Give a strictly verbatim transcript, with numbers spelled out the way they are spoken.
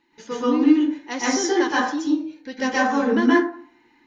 formule, un seul parti peut avoir le même